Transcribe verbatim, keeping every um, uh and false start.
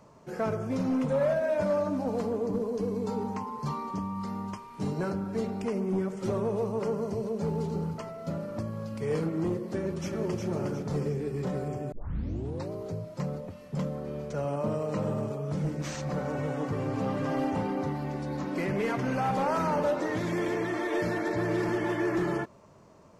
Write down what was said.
Jardín de amor, una pequeña flor que en mi pecho guardé. Talismán que me hablaba de ti.